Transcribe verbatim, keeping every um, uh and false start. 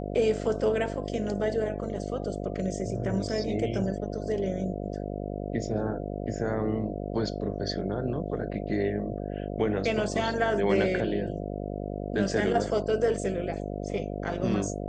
eh, fotógrafo, ¿quién nos va a ayudar con las fotos? Porque necesitamos a alguien que tome Sí, fotos del evento. quizá, quizá un pues profesional, ¿no? Para que queden buenas Que no sean fotos de las buena calidad del, del no sean las celular. fotos del celular. Sí, algo Mm, más